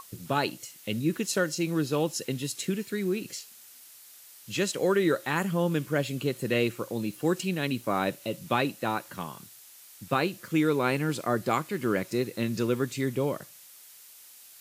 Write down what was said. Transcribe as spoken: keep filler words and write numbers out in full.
bite, and you could start seeing results in just two to three weeks. Just order your at-home impression kit today for only fourteen ninety-five at Byte dot com. Byte clear liners are doctor-directed and delivered to your door.